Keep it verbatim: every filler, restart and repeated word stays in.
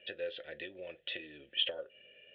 to this, I do want to start